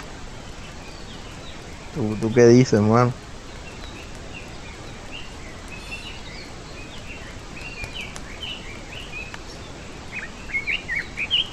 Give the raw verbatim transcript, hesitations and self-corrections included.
¿Tú, tú qué dices, hermano?